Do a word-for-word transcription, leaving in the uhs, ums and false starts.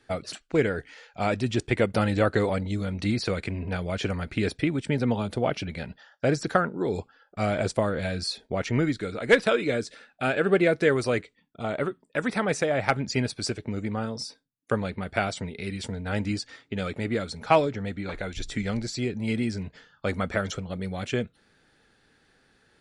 Twitter. Uh, I did just pick up Donnie Darko on U M D, so I can now watch it on my P S P, which means I'm allowed to watch it again. That is the current rule uh, as far as watching movies goes. I got to tell you guys, uh, everybody out there was like, uh, every every time I say I haven't seen a specific movie, Miles, from like my past, from the eighties, from the nineties, you know, like maybe I was in college, or maybe like I was just too young to see it in the eighties, and like my parents wouldn't let me watch it.